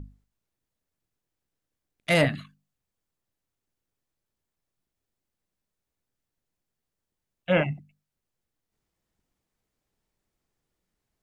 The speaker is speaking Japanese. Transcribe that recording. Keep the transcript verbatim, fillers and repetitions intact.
ええ、ええ。